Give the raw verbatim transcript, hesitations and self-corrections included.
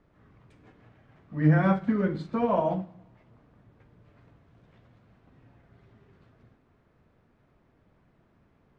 we have to install